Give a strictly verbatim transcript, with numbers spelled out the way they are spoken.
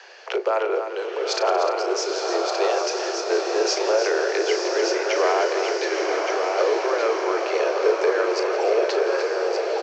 About it up numerous times. This is the extent that this letter is really driving to over and over again that there is an ultimate